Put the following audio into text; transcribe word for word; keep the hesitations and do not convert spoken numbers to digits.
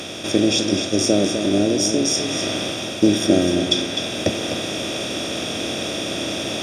finished the result analysis, we found